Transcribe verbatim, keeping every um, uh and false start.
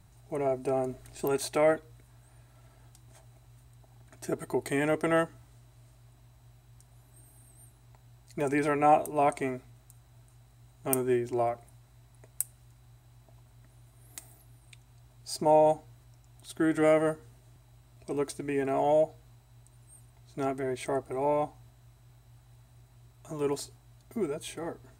what I've done. So let's start. Typical can opener. Now these are not locking. None of these lock. Small screwdriver. What looks to be an awl. It's not very sharp at all. A little, ooh, that's sharp.